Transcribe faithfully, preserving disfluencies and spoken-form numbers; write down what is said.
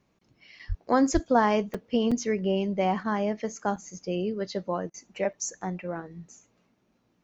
Once applied, the paints regain their higher viscosity, which avoids drips and runs.